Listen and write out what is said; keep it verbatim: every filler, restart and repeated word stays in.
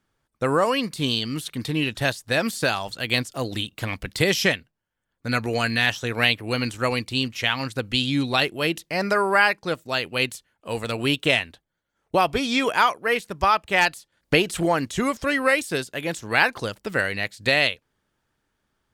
The rowing teams continue to test themselves against elite competition. The number one nationally ranked women's rowing team challenged the B U lightweights and the Radcliffe lightweights over the weekend. While B U outraced the Bobcats, Bates won two of three races against Radcliffe the very next day.